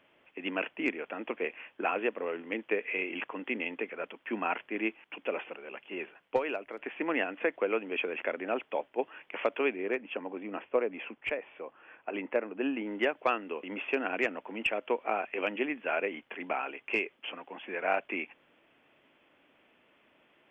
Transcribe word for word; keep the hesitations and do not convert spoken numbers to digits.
e di martirio, tanto che l'Asia probabilmente è il continente che ha dato più martiri tutta la storia della Chiesa. Poi l'altra testimonianza è quello invece del Cardinal Toppo, che ha fatto vedere, diciamo così, una storia di successo all'interno dell'India quando i missionari hanno cominciato a evangelizzare i tribali, che sono considerati